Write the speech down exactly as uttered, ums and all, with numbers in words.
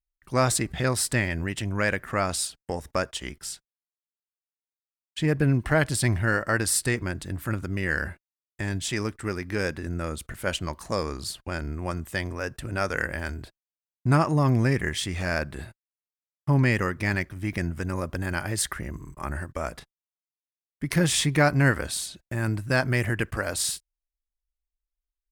glossy pale stain reaching right across both butt cheeks. She had been practicing her artist statement in front of the mirror, and she looked really good in those professional clothes when one thing led to another, and not long later she had homemade organic vegan vanilla banana ice cream on her butt. Because she got nervous, and that made her depressed.